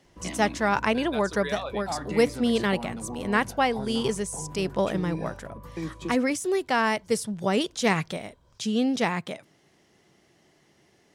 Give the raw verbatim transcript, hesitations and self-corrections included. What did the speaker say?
et cetera. I need a wardrobe that works with me, not against me. And that's why Lee is a staple in my wardrobe. I recently got this white jacket, jean jacket.